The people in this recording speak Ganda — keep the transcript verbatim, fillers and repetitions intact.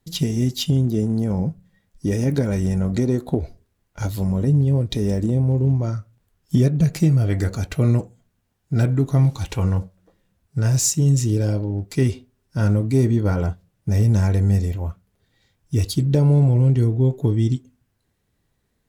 Ppiki ey'ekingi ennyo yayagala yeenogereko avumule ennyonta eyali emuluma. Yaddako emabega katono, n'addukamu katono, n'asinziira abuuke anoge ebibala naye n'alemererwa. Yakiddamu omulundi ogwokubiri.